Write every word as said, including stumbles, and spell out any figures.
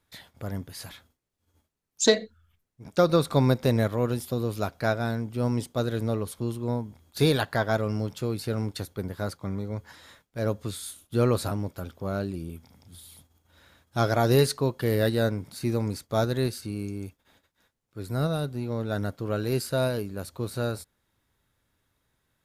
para empezar. Sí. Todos cometen errores, todos la cagan. Yo mis padres no los juzgo. Sí, la cagaron mucho, hicieron muchas pendejadas conmigo, pero pues yo los amo tal cual y pues, agradezco que hayan sido mis padres y pues nada, digo, la naturaleza y las cosas